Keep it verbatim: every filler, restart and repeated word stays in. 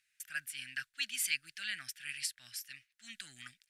nostra azienda. Qui di seguito le nostre risposte. Punto uno.